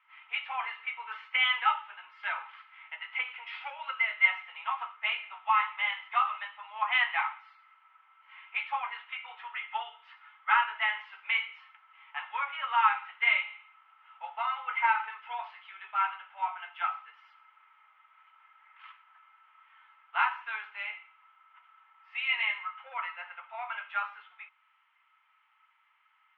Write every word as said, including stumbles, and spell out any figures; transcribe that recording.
He taught his people to stand up for themselves and to take control of their destiny, not to beg the white man's government for more handouts. He taught his people to revolt rather than submit. And were he alive today, Obama would have him prosecuted by the Department of Justice. Last Thursday, C N N reported that the Department of Justice will be